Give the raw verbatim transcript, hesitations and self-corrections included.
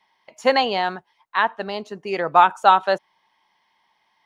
ten a m at the Mansion Theater box office.